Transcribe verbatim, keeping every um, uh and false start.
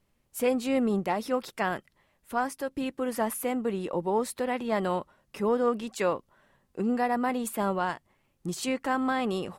先住民代表機関ファーストピープルズアッセンブリーオブオーストラリアの共同議長ウンガラ・マリーさんはにしゅうかんまえに